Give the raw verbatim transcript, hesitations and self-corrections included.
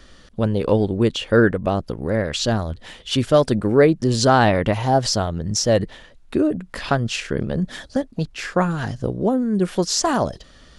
When the old witch heard about the rare salad, she felt a great desire to have some, and said, "Good countryman, let me try the wonderful salad."